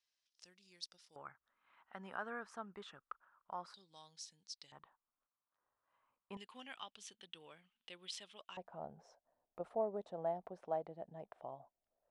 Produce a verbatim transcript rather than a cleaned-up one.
thirty years before, and the other of some bishop, also long since dead. In the corner opposite the door there were several icons, before which a lamp was lighted at nightfall.